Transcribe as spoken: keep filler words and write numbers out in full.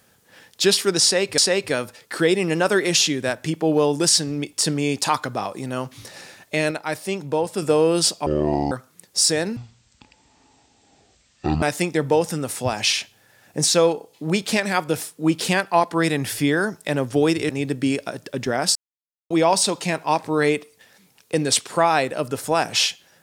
just for the sake of, sake of creating another issue that people will listen to me talk about, you know? And I think both of those are sin. And I think they're both in the flesh. And so we can't have the, we can't operate in fear and avoid it need to be addressed. We also can't operate in this pride of the flesh.